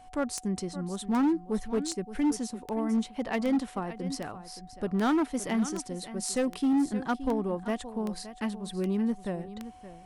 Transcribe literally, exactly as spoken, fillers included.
Protestantism was one with which the Princes of Orange had identified themselves, but none of his ancestors was so keen an upholder of that cause as was William the Third.